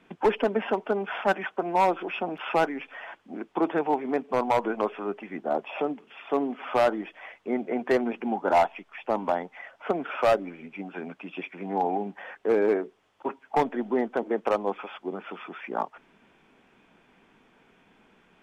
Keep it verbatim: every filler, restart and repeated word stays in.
Depois também são tão necessários para nós, ou são necessários para o desenvolvimento normal das nossas atividades, são, são necessários em, em termos demográficos também, são necessários, e vimos as notícias que vinham ao lume, eh, porque contribuem também para a nossa segurança social.